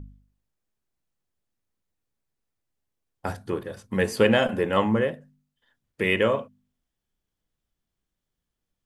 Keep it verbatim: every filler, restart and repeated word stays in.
Asturias. Me suena de nombre, pero